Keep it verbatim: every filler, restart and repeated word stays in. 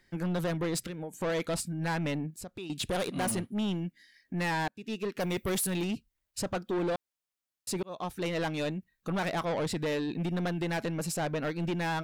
hanggang November is stream for request namin sa page. Pero it doesn't mm. mean na titigil kami personally sa pagtulong. Siguro offline na lang yun. Kung maki ako or si Del, hindi naman din natin masasabi or hindi na